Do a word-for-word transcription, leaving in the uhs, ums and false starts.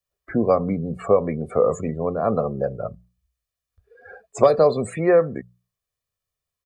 pyramidenförmigen Veröffentlichungen in anderen Ländern. zweitausendvier